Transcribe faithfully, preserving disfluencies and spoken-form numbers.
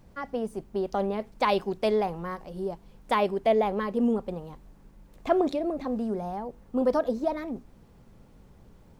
ห้าปีสิบปีตอนนี้ใจกูเต้นแรงมากไอ้เหี้ยใจกูเต้นแรงมากที่มึงเป็นอย่างเงี้ยถ้ามึงคิดว่ามึงทำดีอยู่แล้วมึงไปโทษไอ้เหี้ยนั่น